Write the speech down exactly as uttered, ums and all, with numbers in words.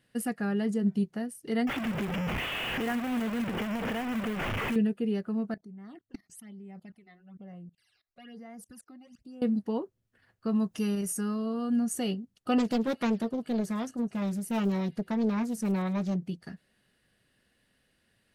sacaba las llantitas, eran chiquititas, eran como unas llantitas atrás, entonces si uno quería como patinar, salía a patinar uno por ahí. Pero ya después con el tiempo, como que eso, no sé, con el tiempo tanto como que lo sabes, como que a veces se dañaba y tú caminabas y sonaba la llantica.